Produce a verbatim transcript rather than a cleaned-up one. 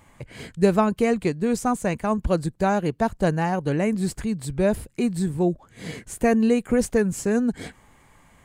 devant quelques deux cent cinquante producteurs et partenaires de l'industrie du bœuf et du veau. Stanley Christensen